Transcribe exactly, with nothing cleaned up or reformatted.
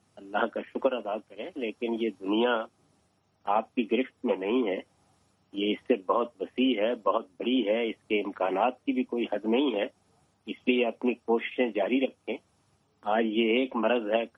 अल्लाह का शुक्र अदा करें, लेकिन ये दुनिया आपकी गिरफ्त में नहीं है, ये इससे बहुत वसी है, बहुत बड़ी है, इसके इम्कानात की भी कोई हद नहीं है। इसलिए अपनी कोशिशें जारी रखें। आज ये एक मरज है,